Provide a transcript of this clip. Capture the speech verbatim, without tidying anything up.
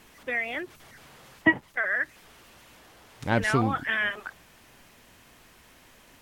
experience. Sure. Absolutely. You know, um,